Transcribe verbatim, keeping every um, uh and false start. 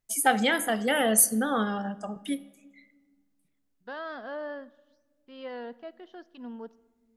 Si ça vient, ça vient, euh, sinon, euh, tant pis. Ben, euh, c'est euh, quelque chose qui nous motive.